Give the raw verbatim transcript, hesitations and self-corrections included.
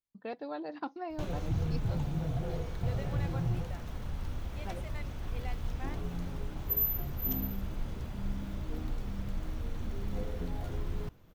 Creo que igual era medio parecido. Yo tengo una cortita. ¿Quién es Dale. el, an- el animal?